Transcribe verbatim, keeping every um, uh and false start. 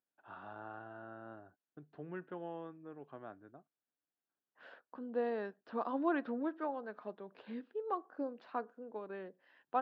아. 그 동물병원으로 가면 안 되나? 근데 저 아무리 동물병원에 가도 개미만큼 작은 거를 만